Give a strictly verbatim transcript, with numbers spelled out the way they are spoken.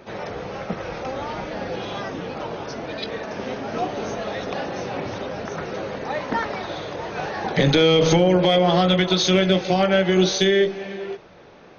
In the four by one hundred meter relay, the final, we will see